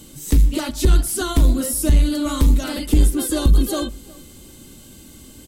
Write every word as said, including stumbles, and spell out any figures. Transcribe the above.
Got Chuck's on with Saint Laurent. Gotta kiss myself, I'm so